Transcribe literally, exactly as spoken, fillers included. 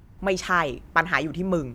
ไม่ใช่ปัญหาอยู่ที่มึง